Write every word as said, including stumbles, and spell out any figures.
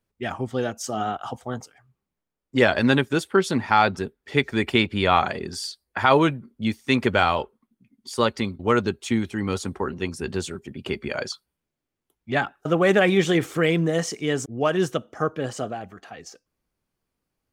yeah, hopefully that's a helpful answer. Yeah. And then if this person had to pick the K P Is, how would you think about selecting what are the two, three most important things that deserve to be K P Is? Yeah. The way that I usually frame this is, what is the purpose of advertising?